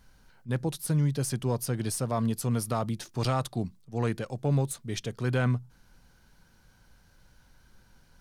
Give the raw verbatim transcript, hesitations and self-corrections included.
Nepodceňujte situace, kdy se vám něco nezdá být v pořádku. Volejte o pomoc, běžte k lidem.